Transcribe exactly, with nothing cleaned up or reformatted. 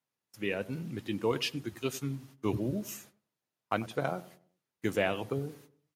werden mit den deutschen Begriffen Beruf, Handwerk, Gewerbe,